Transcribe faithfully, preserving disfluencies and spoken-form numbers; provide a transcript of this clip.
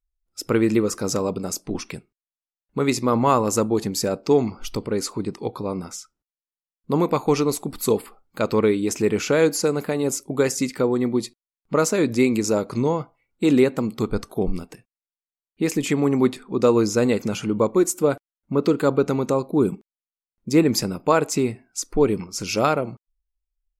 Справедливо сказал об нас Пушкин. Мы весьма мало заботимся о том, что происходит около нас. Но мы похожи на скупцов, которые, если решаются, наконец, угостить кого-нибудь, бросают деньги за окно и летом топят комнаты. Если чему-нибудь удалось занять наше любопытство, мы только об этом и толкуем. Делимся на партии, спорим с жаром.